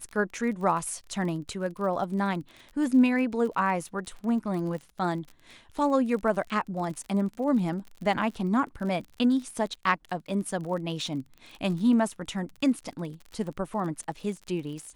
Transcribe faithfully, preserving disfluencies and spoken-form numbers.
Gertrude Ross, turning to a girl of nine whose merry blue eyes were twinkling with fun. "Follow your brother at once and inform him that I cannot permit any such act of insubordination, and he must return instantly to the performance of his duties."